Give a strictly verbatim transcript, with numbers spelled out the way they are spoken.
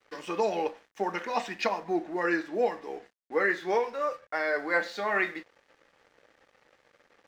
First of all, for the classic child book, where is Waldo? Where is Waldo? Uh, we are sorry.